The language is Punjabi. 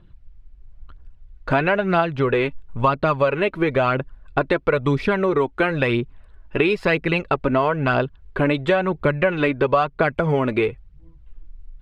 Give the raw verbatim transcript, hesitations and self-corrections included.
ਖਨਣ ਨਾਲ ਜੁੜੇ ਵਾਤਾਵਰਣਿਕ ਵਿਗਾੜ ਅਤੇ ਪ੍ਰਦੂਸ਼ਣ ਨੂੰ ਰੋਕਣ ਲਈ ਰੀਸਾਈਕਲਿੰਗ ਅਪਣਾਉਣ ਨਾਲ ਖਣਿਜਾਂ ਨੂੰ ਕੱਢਣ ਲਈ ਦਬਾਅ ਘੱਟ ਹੋਣਗੇ।